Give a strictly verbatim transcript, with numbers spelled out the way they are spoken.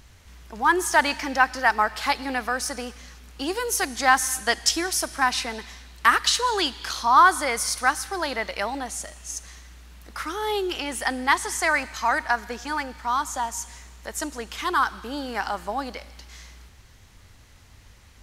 One study conducted at Marquette University even suggests that tear suppression actually causes stress-related illnesses. Crying is a necessary part of the healing process that simply cannot be avoided.